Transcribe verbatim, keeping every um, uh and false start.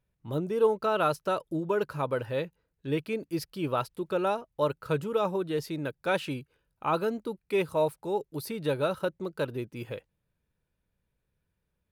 मंदिरों का रास्ता ऊबड़ खाबड़ है, लेकिन इसकी वास्तुकला और खजुराहो जैसी नक्काशी आगंतुक के खौफ को उसी जगह खत्म कर देती है।